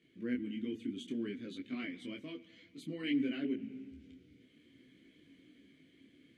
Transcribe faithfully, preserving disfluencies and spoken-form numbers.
read when you go through the story of Hezekiah. So I thought this morning that I would